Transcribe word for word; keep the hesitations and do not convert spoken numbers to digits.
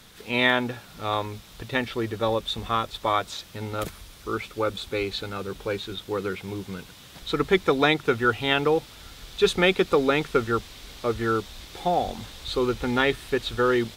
and um, potentially develop some hot spots in the first web space and other places where there's movement. So to pick the length of your handle, just make it the length of your of your palm so that the knife fits very